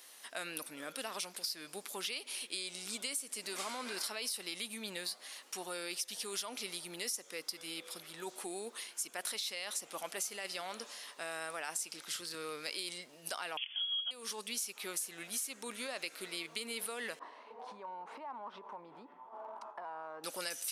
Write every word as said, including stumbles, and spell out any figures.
Euh, donc on a eu un peu d'argent pour ce beau projet et l'idée c'était de vraiment de travailler sur les légumineuses pour euh, expliquer aux gens que les légumineuses ça peut être des produits locaux, c'est pas très cher, ça peut remplacer la viande, euh, voilà c'est quelque chose. Euh, et alors aujourd'hui c'est que c'est le lycée Beaulieu avec les bénévoles qui ont fait à manger pour midi. Euh, donc on a fait